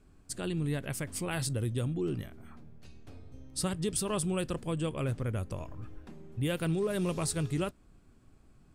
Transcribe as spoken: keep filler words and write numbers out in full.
sekali melihat efek flash dari jambulnya. Saat Jeep Soros mulai terpojok oleh predator, dia akan mulai melepaskan kilat